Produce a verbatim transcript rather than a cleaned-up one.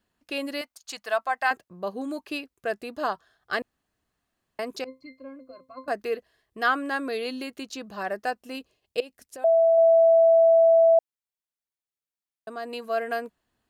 केंद्रीत चित्रपटांत बहुमुखी प्रतिभा आनी तांचें चित्रण करपा खातीर नामना मेळिल्ली तिची भारतांतली एक चड माध्यमांनी वर्णन